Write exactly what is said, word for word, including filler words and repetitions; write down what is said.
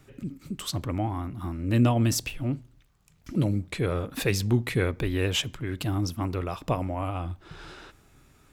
tout simplement un, un énorme espion. Donc euh, Facebook euh, payait, je ne sais plus, quinze vingt dollars par mois